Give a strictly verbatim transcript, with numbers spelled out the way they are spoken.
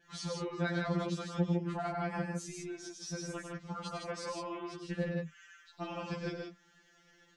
So that I was like a little cry and see this is like the first time I saw it as a kid. Um,